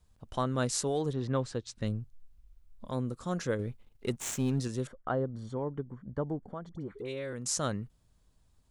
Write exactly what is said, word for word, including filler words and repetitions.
Upon my soul, it is no such thing. On the contrary, it seems as if I absorbed a double quantity of air and sun.